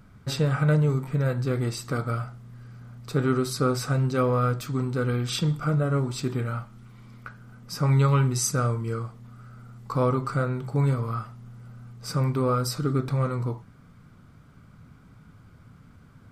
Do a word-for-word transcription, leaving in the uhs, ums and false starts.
다시 하나님 우편에 앉아 계시다가 저리로서 산자와 죽은 자를 심판하러 오시리라. 성령을 믿사오며 거룩한 공회와 성도와 서로 교통하는 것